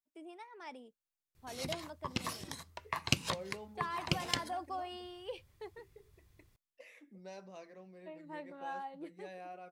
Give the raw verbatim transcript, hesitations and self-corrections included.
थी ना हमारी हॉलिडे होमवर्क करने में। चार्ट बना दो कोई। मैं भाग रहा हूँ मेरे भैया के पास। भैया यार आप